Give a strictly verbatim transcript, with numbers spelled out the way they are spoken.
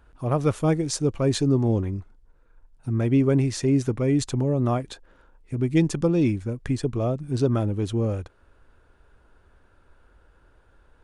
I'll have the faggots to the place in the morning, and maybe when he sees the blaze tomorrow night, he'll begin to believe that Peter Blood is a man of his word.